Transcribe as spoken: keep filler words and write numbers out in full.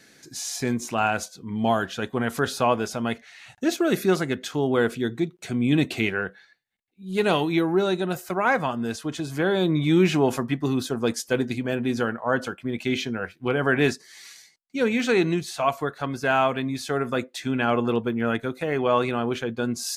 since last March. Like when I first saw this, I'm like, this really feels like a tool where if you're a good communicator, you know, you're really going to thrive on this, which is very unusual for people who sort of like study the humanities or in arts or communication or whatever it is. You know, usually a new software comes out and you sort of like tune out a little bit and you're like, okay, well, you know, I wish I'd done